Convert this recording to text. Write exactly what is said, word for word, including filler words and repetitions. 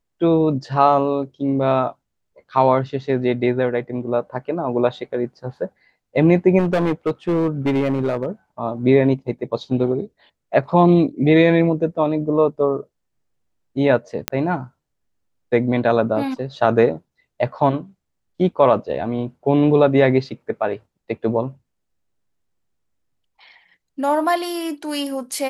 একটু ঝাল কিংবা খাওয়ার শেষে যে ডেজার্ট আইটেম গুলা থাকে না, ওগুলা শেখার ইচ্ছা আছে। এমনিতে কিন্তু আমি প্রচুর বিরিয়ানি লাভার, বিরিয়ানি খাইতে পছন্দ করি। এখন বিরিয়ানির মধ্যে তো অনেকগুলো তোর ই আছে তাই না, সেগমেন্ট আলাদা হুম। আছে স্বাদে। এখন কি করা যায়, আমি কোনগুলা দিয়ে আগে শিখতে পারি একটু বল। নর্মালি তুই হচ্ছে